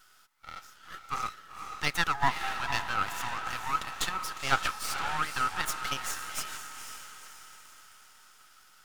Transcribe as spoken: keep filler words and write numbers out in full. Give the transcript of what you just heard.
But they did a lot more with it than I thought they would. In terms of the actual story, there are bits and pieces